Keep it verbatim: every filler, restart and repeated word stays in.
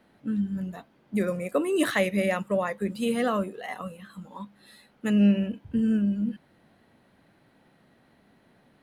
อืม มันแบบอยู่ตรงนี้ก็ไม่มีใครพยายาม provide พื้นที่ให้เราอยู่แล้ว อย่างเงี้ยค่ะเนาะ มัน อืม